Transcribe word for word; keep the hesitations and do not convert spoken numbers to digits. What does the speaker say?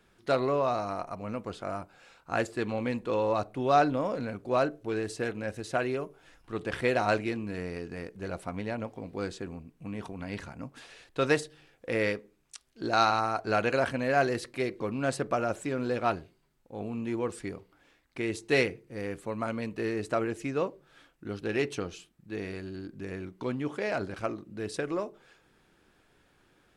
A, a, bueno, pues a, a este momento actual, ¿no? En el cual puede ser necesario proteger a alguien de, de, de la familia, ¿no? Como puede ser un, un hijo o una hija, ¿no? Entonces, eh, la, la regla general es que con una separación legal o un divorcio que esté eh, formalmente establecido, los derechos del, del cónyuge, al dejar de serlo,